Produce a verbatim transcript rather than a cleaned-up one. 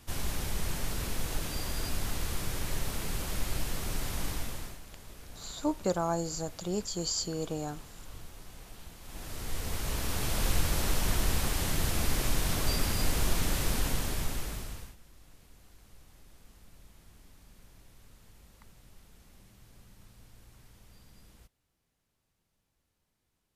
супер айза третья серия.